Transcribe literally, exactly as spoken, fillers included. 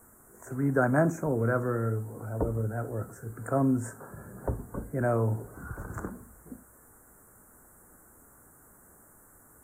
three-dimensional, whatever, however that works. It becomes, you know,